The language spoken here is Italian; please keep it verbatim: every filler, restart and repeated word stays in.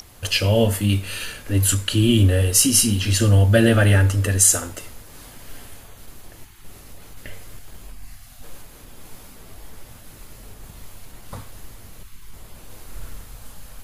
carciofi, le zucchine, sì sì, ci sono belle varianti interessanti.